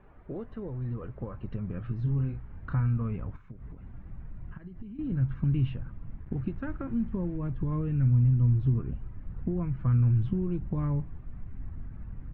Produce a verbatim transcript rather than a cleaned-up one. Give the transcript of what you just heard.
Wote wawili walikuwa wakitembea vizuri kando ya ufukwe. Hadithi hii inatufundisha, ukitaka mtu au watu wawe na mwenendo mzuri, kuwa mfano mzuri kwao